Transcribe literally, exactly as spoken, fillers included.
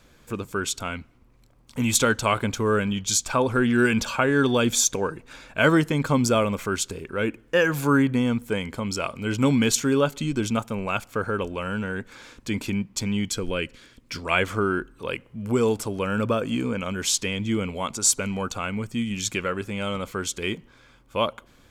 for the first time. And you start talking to her and you just tell her your entire life story. Everything comes out on the first date, right? Every damn thing comes out. And there's no mystery left to you. There's nothing left for her to learn or to continue to like drive her like will to learn about you and understand you and want to spend more time with you. You just give everything out on the first date. Fuck.